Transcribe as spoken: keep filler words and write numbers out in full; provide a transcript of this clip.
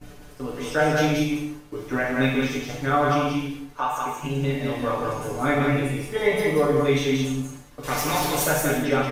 Delivery strategy with direct linguistic technology, cost containment, and overall growth of the library, experience with organizations across multiple sectors and geographies.